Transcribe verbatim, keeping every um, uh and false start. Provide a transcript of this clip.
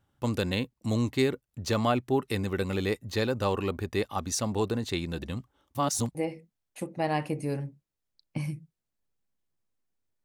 ഒപ്പം തന്നെ മുംഗേർ, ജമാൽപൂർ എന്നിവിടങ്ങളിലെ ജലദൗർലഭ്യത്തെ അഭിസംബോധന ചെയ്യുന്നതിനും ഫാസും Çok merak ediyorum.